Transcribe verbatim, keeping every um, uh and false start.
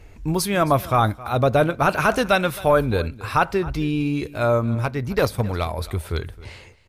Muss mich ja mal fragen, aber deine, hatte deine Freundin, hatte die, ähm, hatte die das Formular ausgefüllt?